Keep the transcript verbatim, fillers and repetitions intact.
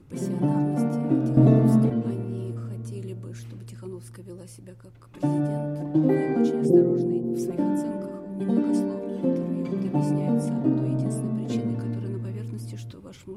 Пассионарности Тихановской. Они хотели бы, чтобы Тихановская вела себя как президент, очень осторожный в своих оценках, немногословный. И вот объясняется той единственной причиной, которая на поверхности, что ваш муж